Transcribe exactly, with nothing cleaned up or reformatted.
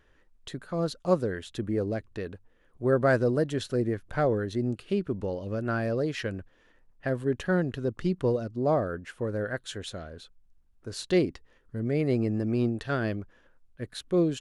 to cause others to be elected, whereby the legislative powers incapable of annihilation have returned to the people at large for their exercise, the state remaining in the meantime exposed